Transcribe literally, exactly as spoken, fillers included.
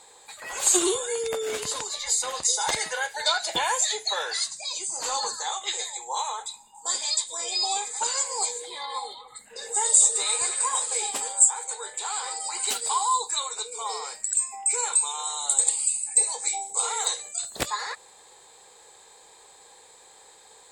I was just so excited that I forgot to ask you first. You can go without me if you want. But it's way more fun with you. Then stay and help me. After we're done, we can all go to the pond. Come on. It'll be fun. Fun?